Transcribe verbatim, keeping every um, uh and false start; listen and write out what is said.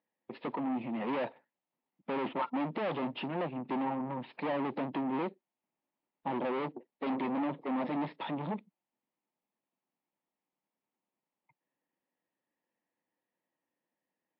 esto como ingeniería, pero usualmente allá en China la gente no, no es que hable tanto inglés, al revés, entienden los temas en español.